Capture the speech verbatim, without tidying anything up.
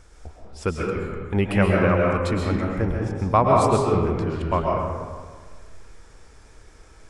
said the cook, and he counted out the two hundred pennies, and Bobble slipped them into his pocket.